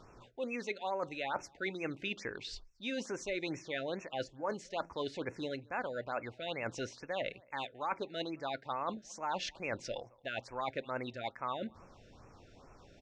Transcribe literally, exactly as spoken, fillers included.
When using all of the app's premium features, use the Savings Challenge as one step closer to feeling better about your finances today at rocketmoney dot com slash cancel. That's rocketmoney dot com